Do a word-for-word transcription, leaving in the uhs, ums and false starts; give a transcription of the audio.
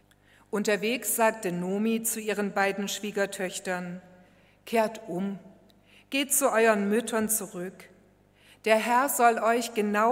Unterwegs sagte Nomi zu ihren beiden Schwiegertöchtern: Kehrt um, geht zu euren Müttern zurück. Der Herr soll euch genau